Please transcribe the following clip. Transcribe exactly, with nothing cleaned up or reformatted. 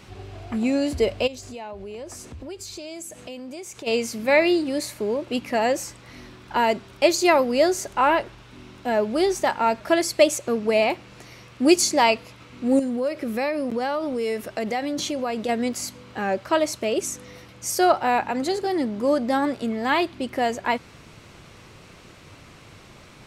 use the H D R wheels, which is in this case very useful because uh, H D R wheels are uh, wheels that are color space aware, which like would work very well with a DaVinci Wide Gamut uh, color space. So uh, I'm just going to go down in light because I